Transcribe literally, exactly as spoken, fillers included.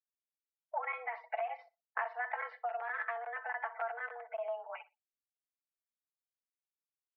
Un any després, es va transformar en una plataforma multilingüe.